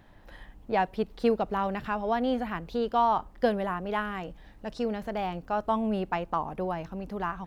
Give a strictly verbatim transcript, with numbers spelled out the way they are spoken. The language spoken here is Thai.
อย่าผิดคิวกับเรานะคะเพราะว่านี่สถานที่ก็เกินเวลาไม่ได้และคิวนักแสดงก็ต้องมีไปต่อด้วยเขามีธุระของ